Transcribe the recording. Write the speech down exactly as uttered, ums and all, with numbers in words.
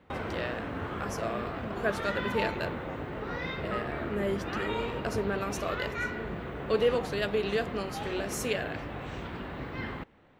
Och, eh, alltså självskadebeteenden eh, när jag gick i, alltså i mellanstadiet. Och det var också, jag ville ju att någon skulle se det.